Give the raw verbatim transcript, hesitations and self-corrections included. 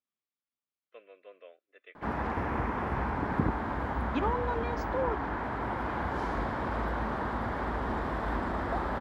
どんどんどんどん出てくる。いろんなねストーリー